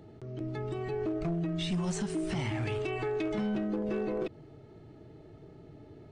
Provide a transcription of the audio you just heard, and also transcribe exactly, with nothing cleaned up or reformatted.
She was a fairy.